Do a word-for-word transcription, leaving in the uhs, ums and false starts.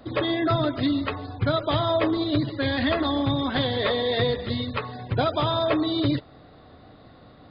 सेणो जी दबावनी सहणो है जी दबावनी